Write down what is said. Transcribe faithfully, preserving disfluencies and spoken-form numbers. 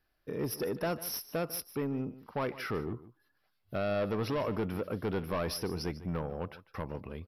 It's, that's that's been quite true. Uh, there was a lot of good uh, good advice that was ignored, probably.